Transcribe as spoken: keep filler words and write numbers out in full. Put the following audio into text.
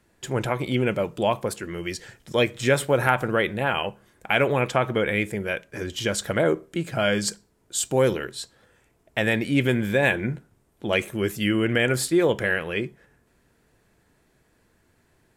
when talking even about blockbuster movies, like just what happened right now, I don't want to talk about anything that has just come out because spoilers. And then even then, like with you and Man of Steel, apparently,